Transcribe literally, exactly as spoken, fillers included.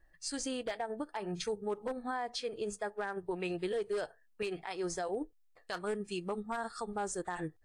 Suzy đã đăng bức ảnh chụp một bông hoa trên Instagram của mình với lời tựa "Quên ai yêu dấu". Cảm ơn vì bông hoa không bao giờ tàn.